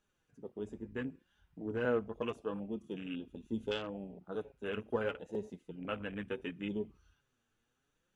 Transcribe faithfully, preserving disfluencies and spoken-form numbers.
هتبقى كويسه جدا. وده خلاص بقى موجود في ال- في الفيفا، وحاجات ريكواير اساسي في المبنى ان انت تديله